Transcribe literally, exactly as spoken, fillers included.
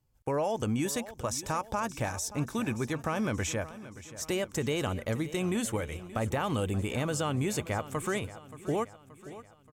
For all the music plus top podcasts included with your Prime membership. Stay up to date on everything newsworthy by downloading the Amazon Music app for free. Or